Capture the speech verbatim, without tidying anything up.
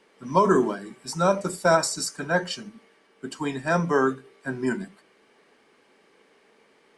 The motorway is not the fastest connection between Hamburg and Munich.